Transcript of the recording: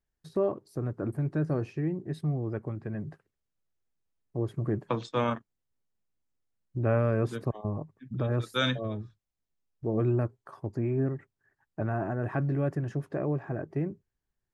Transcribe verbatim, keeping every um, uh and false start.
قصة سنة ألفين وتلاتة وعشرين اسمه ذا كونتيننتال. هو اسمه كده. خلصان. ده يا ده اسطى. ده يا صدقني اسطى خلص. بقول لك خطير. انا انا لحد دلوقتي انا شفت اول حلقتين.